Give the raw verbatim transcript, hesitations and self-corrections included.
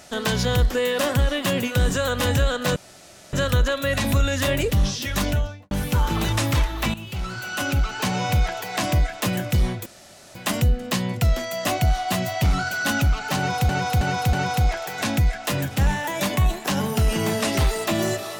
नशा तेरा हर घड़ी ना जाना जाना जाना जा मेरी फुल जड़ी